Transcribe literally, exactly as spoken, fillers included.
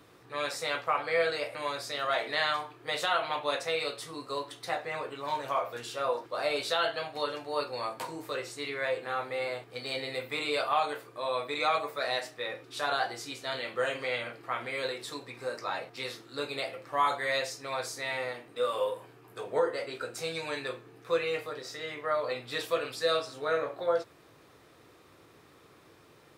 You know what I'm saying? Primarily, you know what I'm saying, right now. Man, shout out to my boy Teo too. Go tap in with the Lonely Heart for the show. But hey, shout out to them boys. Them boys going cool for the city right now, man. And then in the videographer, uh, videographer aspect, shout out to C-Stone and Brainman primarily too, because like just looking at the progress, you know what I'm saying? The the work that they continuing to put in for the city, bro, and just for themselves as well, of course.